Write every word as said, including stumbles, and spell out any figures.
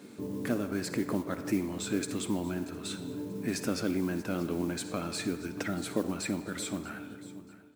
Cada vez que compartimos estos momentos, estás alimentando un espacio de transformación personal.